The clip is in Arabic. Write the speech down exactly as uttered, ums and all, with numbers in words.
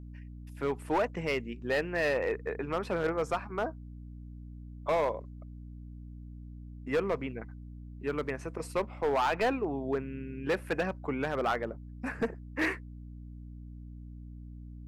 في, في وقت هادي، لان الممشى لما بيبقى زحمه. اه يلا بينا، يلا بينا ستة الصبح وعجل ونلف دهب كلها بالعجله.